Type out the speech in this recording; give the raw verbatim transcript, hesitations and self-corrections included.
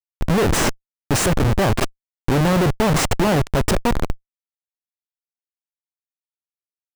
This, the second deck, reminded us life had to open.